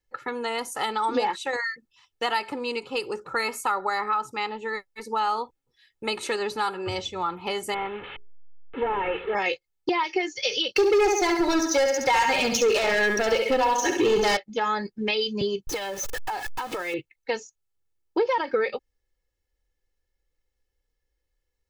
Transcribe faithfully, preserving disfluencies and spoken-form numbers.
from this, and I'll make yeah. sure that I communicate with Chris, our warehouse manager, as well. Make sure there's not an issue on his end. Right, right. Yeah, because it, it can be as simple as just a data entry error, but it could also be that John may need just a, a break, because we got a group.